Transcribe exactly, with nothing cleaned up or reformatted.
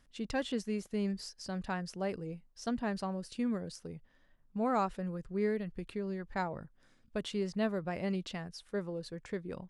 She touches these themes sometimes lightly, sometimes almost humorously, more often with weird and peculiar power, but she is never by any chance frivolous or trivial.